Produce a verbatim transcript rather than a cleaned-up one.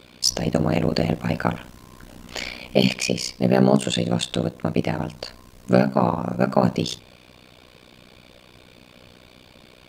said oma eluteel paigal. Ehk siis me peame otsuseid vastu võtma pidevalt. Väga, väga tihti.